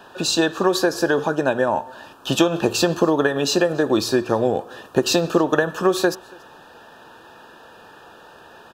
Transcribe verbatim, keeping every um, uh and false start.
피씨의 프로세스를 확인하며 기존 백신 프로그램이 실행되고 있을 경우 백신 프로그램 프로세스